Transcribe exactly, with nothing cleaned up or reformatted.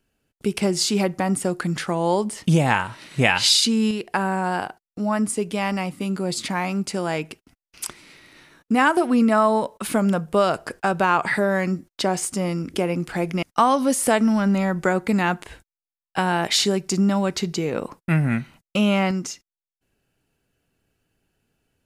because she had been so controlled. Yeah, yeah. She, uh, once again, I think was trying to like, now that we know from the book about her and Justin getting pregnant, all of a sudden when they're broken up, uh, she like didn't know what to do. Mm-hmm. And